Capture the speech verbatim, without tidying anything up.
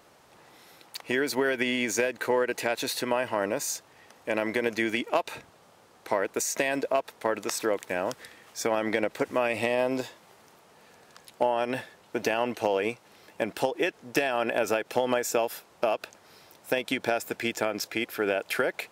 Here's where the Z cord attaches to my harness, and I'm going to do the up part, the stand up part of the stroke now. So I'm going to put my hand on the down pulley and pull it down as I pull myself up. Thank you, Pass the Pitons Pete, for that trick.